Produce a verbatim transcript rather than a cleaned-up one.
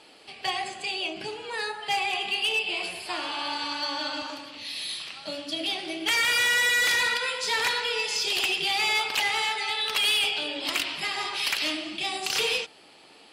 빠지지 않고만 빼기겠어. 온종일 내 마음이 시계